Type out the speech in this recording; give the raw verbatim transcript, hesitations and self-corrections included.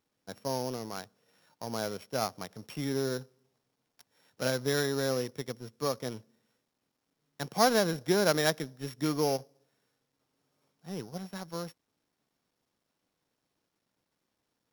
my phone or my all my other stuff, my computer. But I very rarely pick up this book, and and part of that is good. I mean, I could just Google, hey, what is that verse?